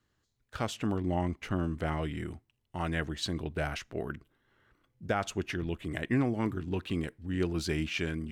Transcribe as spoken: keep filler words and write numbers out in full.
customer long-term value on every single dashboard. That's what you're looking at. You're no longer looking at realization.